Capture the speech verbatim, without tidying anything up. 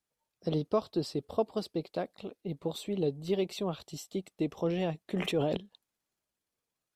Elle y porte ses propres spectacles et poursuit la direction artistique des projets culturels.